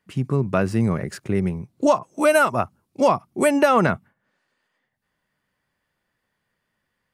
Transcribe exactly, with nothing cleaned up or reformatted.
people buzzing or exclaiming, "What? Went up? Ah? What? Went down? Ah?"